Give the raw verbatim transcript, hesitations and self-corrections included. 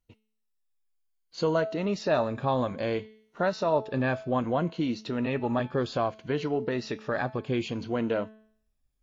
Select any cell in column A. Press Alt and F one keys to enable Microsoft Visual Basic for Applications window.